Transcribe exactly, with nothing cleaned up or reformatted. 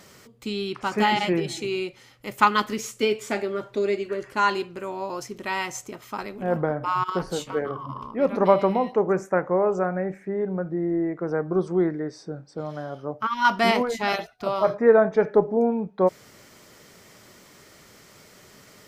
tutti patetici, sì, sì. E fa una tristezza che un attore di quel calibro si presti a fare quella Eh beh, questo è faccia, vero. no, Io ho trovato molto veramente. questa cosa nei film di, cos'è, Bruce Willis, se non erro. Ah, beh, Lui, a certo. partire da un certo punto,